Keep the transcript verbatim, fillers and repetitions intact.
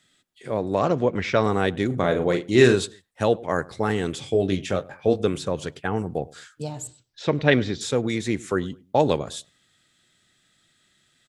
You know, a lot of what Michelle and I do, by the way, is help our clients hold each other, hold themselves accountable. Yes. Sometimes it's so easy for all of us